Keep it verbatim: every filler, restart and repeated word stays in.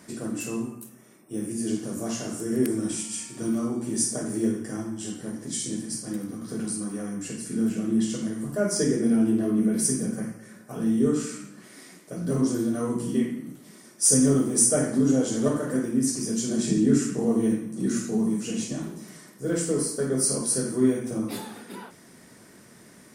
I kończą. Ja widzę, że ta wasza wyrywność do nauki jest tak wielka, że praktycznie z panią doktor rozmawiałem przed chwilą, że oni jeszcze mają wakacje generalnie na uniwersytetach, ale już ta dążność do nauki seniorów jest tak duża, że rok akademicki zaczyna się już w połowie, już w połowie września. Zresztą z tego, co obserwuję, to